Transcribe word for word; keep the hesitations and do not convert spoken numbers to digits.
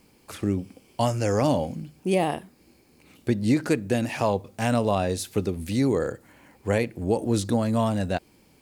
through on their own. Yeah. But you could then help analyze for the viewer, right, what was going on in that